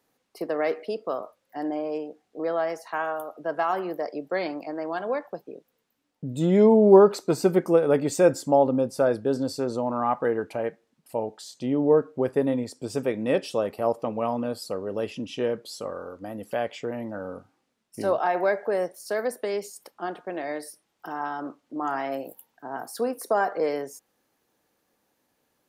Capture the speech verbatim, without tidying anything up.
to the right people, and they realize how the value that you bring, and they want to work with you. Do you work specifically, like you said, small to mid-sized businesses, owner-operator type folks? Do you work within any specific niche, like health and wellness or relationships or manufacturing? Or So I work with service-based entrepreneurs. Um, my uh, sweet spot is